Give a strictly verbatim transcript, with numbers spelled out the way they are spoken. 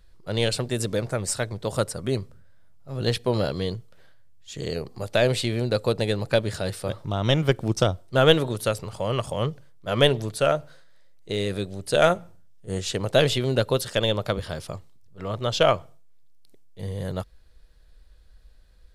אני רשמתי את זה באמצע המשחק מתוך עצבים, אבל יש פה מאמן, ש-מאתיים ושבעים דקות נגד מכבי חיפה. מאמן וקבוצה. מאמן וקבוצה, נכון, נכון. מאמן קבוצה וקבוצה, ש-מאתיים ושבעים דקות שיחקה נגד מכבי חיפה, ולא נתנה שער. אנחנו...